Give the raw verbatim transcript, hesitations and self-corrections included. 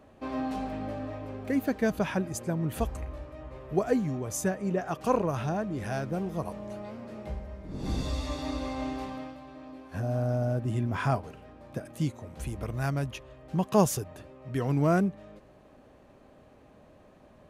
كيف كافح الإسلام الفقر؟ وأي وسائل أقرها لهذا الغرض؟ هذه المحاور تأتيكم في برنامج مقاصد بعنوان